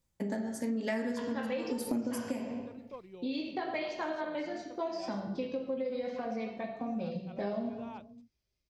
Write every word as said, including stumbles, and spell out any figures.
Tentando fazer milagros com os poucos fundos que E também estava na mesma situação. O que que eu poderia fazer para comer? Então,